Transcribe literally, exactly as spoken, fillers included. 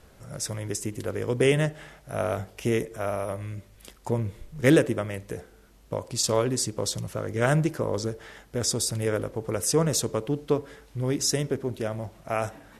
sono investiti davvero bene, uh, che um, con relativamente pochi soldi si possono fare grandi cose per sostenere la popolazione, e soprattutto noi sempre puntiamo a